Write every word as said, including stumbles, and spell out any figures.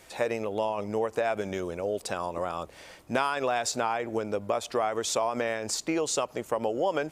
heading along North Avenue in Old Town around nine last night when the bus driver saw a man steal something from a woman